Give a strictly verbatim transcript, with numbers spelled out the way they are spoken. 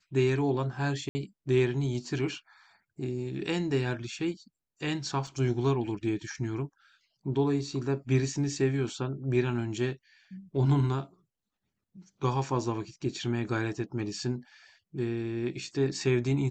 değeri olan her şey değerini yitirir. Ee, En değerli şey en saf duygular olur diye düşünüyorum. Dolayısıyla birisini seviyorsan bir an önce onunla daha fazla vakit geçirmeye gayret etmelisin. Ee, işte sevdiğin